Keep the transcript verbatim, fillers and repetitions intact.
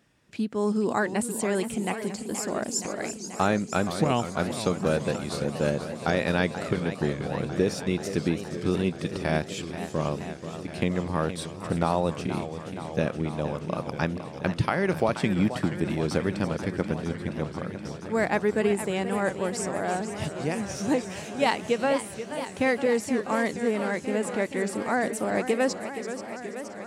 people who aren't necessarily connected to the Sora story. I'm I'm so, well, I'm so glad that you said that. I and I couldn't agree more. This needs to be completely detached from the Kingdom Hearts chronology that we know and love. I'm I'm tired of watching YouTube videos every time I pick up a new Kingdom Hearts. Where everybody's Xehanort or Sora. Yes. Like, yeah, give us characters who aren't Xehanort. Give us characters who aren't Sora. Give us.